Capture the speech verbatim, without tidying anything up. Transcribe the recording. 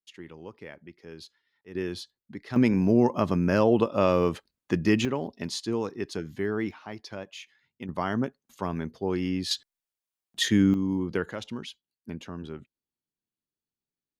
to look at, because it is becoming more of a meld of the digital, and still it's a very high touch environment from employees to their customers in terms of